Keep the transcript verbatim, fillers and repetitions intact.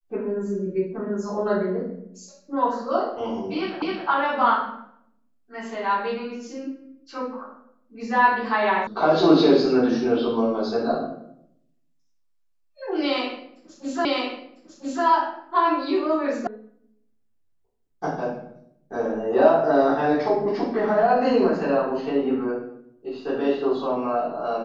kırmızı gibi, kırmızı olabilir. Roslu Hı hı. bir, bir araba mesela benim için çok güzel bir hayal. Kaç yıl içerisinde düşünüyorsun bunu mesela? Yani kısa, kısa hangi yıl olursa. Ee, ya e, hani çok uçuk bir hayal değil mesela bu şey gibi. İşte beş yıl sonra